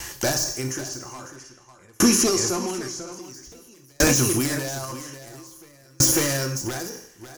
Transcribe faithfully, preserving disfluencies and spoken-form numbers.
best interest at heart. If we feel someone or something is taking advantage of Weird Al and his fans, rather